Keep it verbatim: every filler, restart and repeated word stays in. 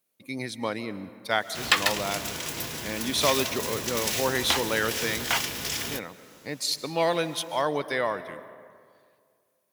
making his money and taxes and all that. And you saw the, Jo- the Jorge Soler thing. You know, it's the Marlins are what they are, dude.